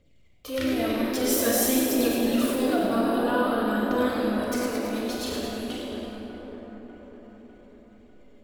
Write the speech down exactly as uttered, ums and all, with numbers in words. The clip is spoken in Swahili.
Timu ya Manchester City ilifunga bao lao la tano katika kipindi cha pili.